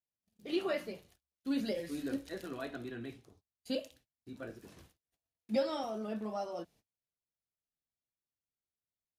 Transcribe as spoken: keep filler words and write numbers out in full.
Elijo este. Twizzlers. Twizzlers. Eso lo hay también en México. ¿Sí? Sí, parece que sí. Yo no lo he probado.